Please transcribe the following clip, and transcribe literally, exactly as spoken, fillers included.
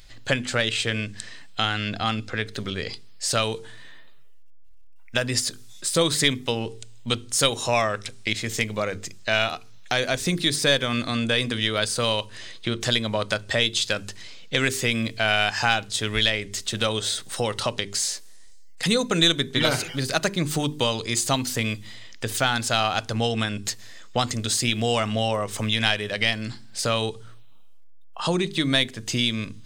penetration and unpredictability. So that is so simple, but so hard if you think about it. Uh, I, I think you said on, on the interview I saw you telling about that page that everything uh, had to relate to those four topics. Can you open a little bit? Because, yeah. because attacking football is something the fans are at the moment wanting to see more and more from United again. So how did you make the team